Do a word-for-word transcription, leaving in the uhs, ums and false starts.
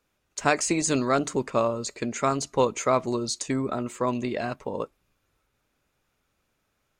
Taxis and rental cars can transport travelers to and from the airport.